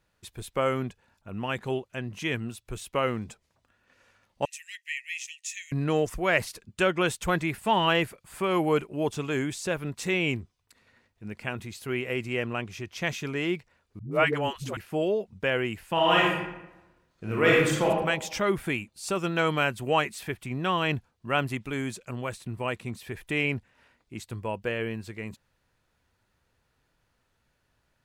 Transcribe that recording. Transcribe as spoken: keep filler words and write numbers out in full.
is postponed, and Michael and Jim's postponed. On to rugby, Regional two North West, Douglas twenty-five, Furwood Waterloo seventeen. In the Counties three A D M Lancashire Cheshire League, Vagabonds twenty-four, Bury five. In the Ravenscroft Manx Trophy, Southern Nomads Whites fifty-nine, Ramsey Blues and Western Vikings fifteen. Eastern Barbarians against